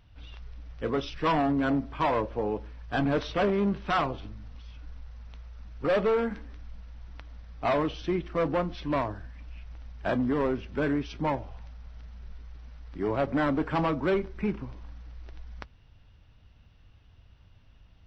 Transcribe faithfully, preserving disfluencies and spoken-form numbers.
ever strong and powerful, and has slain thousands. Brother, our seats were once large, and yours very small. You have now become a great people.